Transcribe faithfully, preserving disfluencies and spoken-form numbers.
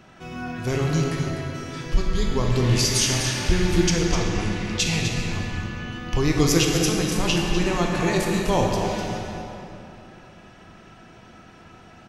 Weronika, podbiegłam do mistrza, był wyczerpany, cierpiał. Po jego zeszpeconej twarzy płynęła krew i pot.